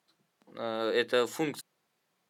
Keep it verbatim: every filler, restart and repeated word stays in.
это функция